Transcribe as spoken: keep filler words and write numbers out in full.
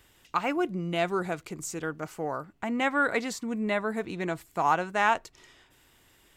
I would never have considered before. I never, I just would never have even have thought of that.